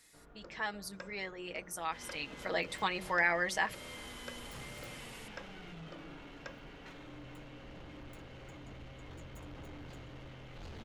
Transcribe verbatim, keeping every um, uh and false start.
becomes really exhausting for like twenty-four hours after.